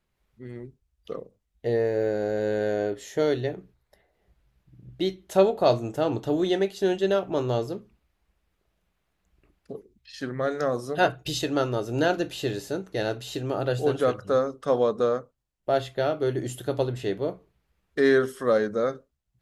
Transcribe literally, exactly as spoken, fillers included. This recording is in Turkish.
Hı hı. Tamam. Ee, şöyle bir tavuk aldın, tamam mı? Tavuğu yemek için önce ne yapman lazım? Pişirmen lazım. Ha, pişirmen lazım. Nerede pişirirsin? Genel pişirme araçlarını söyle bana. Ocakta, tavada, Başka böyle üstü kapalı bir şey bu. airfry'da.